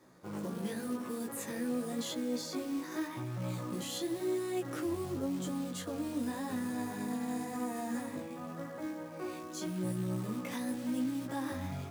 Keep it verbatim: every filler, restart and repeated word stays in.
火苗或灿烂是星海，也是爱枯荣中重来。既然能看明白，